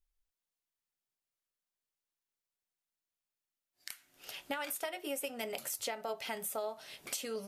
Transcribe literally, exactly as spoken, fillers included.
Now, instead of using the NYX Jumbo pencil to